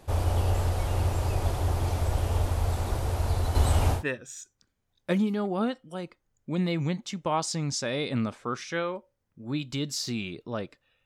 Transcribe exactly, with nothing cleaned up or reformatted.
This. And you know what? Like, when they went to Ba Sing Se in the first show, we did see, like,